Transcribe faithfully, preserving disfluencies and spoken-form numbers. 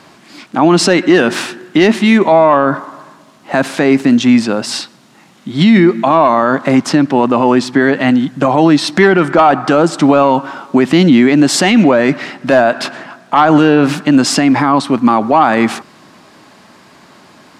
Now, I want to say if. If you are, have faith in Jesus, you are a temple of the Holy Spirit, and the Holy Spirit of God does dwell within you in the same way that I live in the same house with my wife.